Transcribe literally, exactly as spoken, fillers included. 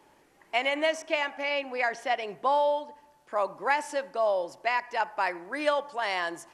And in this campaign, we are setting bold, progressive goals backed up by real plans